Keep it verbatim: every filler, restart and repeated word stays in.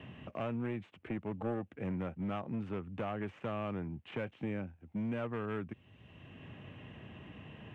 unreached people group in the mountains of Dagestan and Chechnya have never heard the